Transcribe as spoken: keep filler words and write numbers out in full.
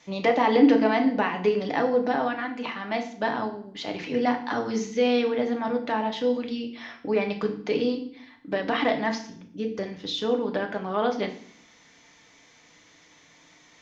يعني ده اتعلمته كمان بعدين. الاول بقى وانا عندي حماس بقى ومش عارف ايه، لا وازاي ولازم ارد على شغلي، ويعني كنت ايه، ب- بحرق نفسي جدا في الشغل، وده كان غلط لان